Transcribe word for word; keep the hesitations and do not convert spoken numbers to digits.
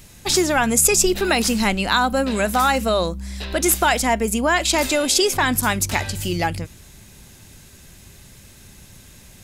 She's around the city promoting her new album, Revival. But despite her busy work schedule, she's found time to catch a few London